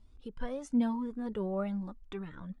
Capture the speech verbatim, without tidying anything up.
He put his nose in the door and looked around.